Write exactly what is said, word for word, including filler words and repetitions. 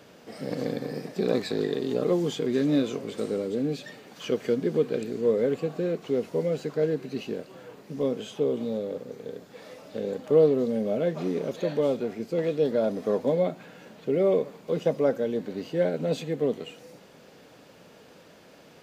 κοίταξε, για λόγους ευγενίας, όπως καταλαβαίνεις, σε οποιονδήποτε αρχηγό έρχεται, του ευχόμαστε καλή επιτυχία. Λοιπόν, στον ε, ε, πρόεδρο Μεμαράκη, αυτό μπορώ να το ευχηθώ, γιατί έκανα μικρό κόμμα, του λέω όχι απλά καλή επιτυχία, να είσαι και πρώτος.